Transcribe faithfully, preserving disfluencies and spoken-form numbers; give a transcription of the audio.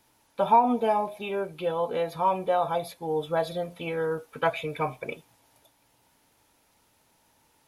The Holmdel Theatre Guild is Holmdel High School's resident theatre production company.